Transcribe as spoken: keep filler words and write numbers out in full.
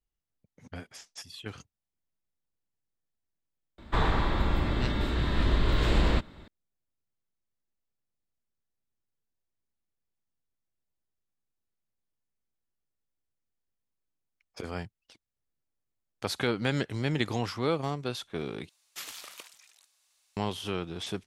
Bah, c'est sûr. Mm. C'est vrai. Parce que même, même les grands joueurs, hein, parce que qui commencent de se